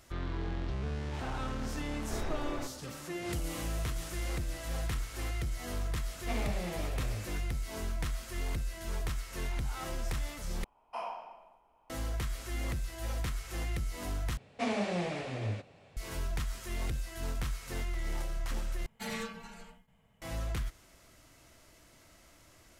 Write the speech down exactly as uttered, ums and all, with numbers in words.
How's it supposed to feel?